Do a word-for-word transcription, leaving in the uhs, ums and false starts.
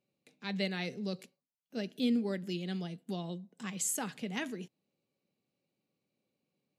I, then I look like inwardly and I'm like, well, I suck at everything.